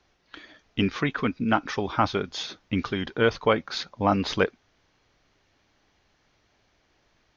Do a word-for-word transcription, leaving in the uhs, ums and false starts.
Infrequent natural hazards include earthquakes, landslip.